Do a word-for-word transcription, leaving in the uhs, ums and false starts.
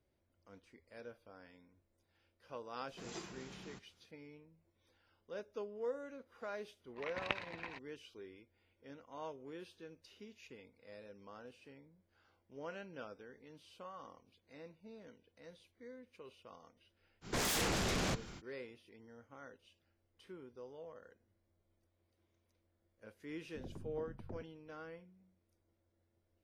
unto edifying. Colossians three sixteen. Let the word of Christ dwell in you richly in all wisdom, teaching and admonishing one another in psalms and hymns and spiritual songs, with grace in your hearts to the Lord. Ephesians four twenty-nine.